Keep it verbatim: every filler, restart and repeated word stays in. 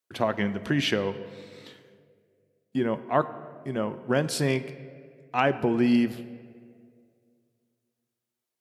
we're talking in the pre-show, you know, our, you know, RentSync, I believe,